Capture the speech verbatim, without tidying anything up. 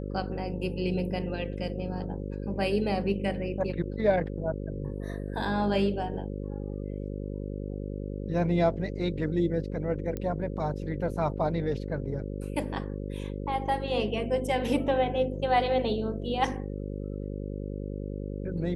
को अपना गिबली में कन्वर्ट करने वाला। वही मैं भी कर रही थी गिबली आर्ट की बात कर रहे हैं? हाँ वही वाला। यानी आपने एक गिबली इमेज कन्वर्ट करके आपने पांच लीटर साफ पानी वेस्ट कर दिया। ऐसा भी है क्या कुछ? अभी तो मैंने इसके बारे में नहीं वो किया। नहीं